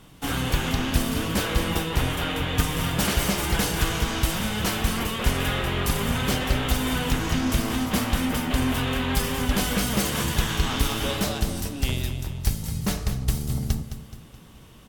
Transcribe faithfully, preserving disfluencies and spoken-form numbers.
Она была с ним.